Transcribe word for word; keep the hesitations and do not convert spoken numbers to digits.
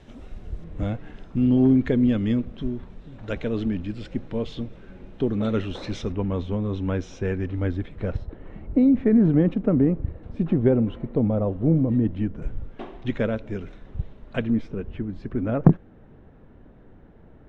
né, no encaminhamento daquelas medidas que possam tornar a justiça do Amazonas mais séria e mais eficaz. E, infelizmente, também, se tivermos que tomar alguma medida de caráter administrativo e disciplinar,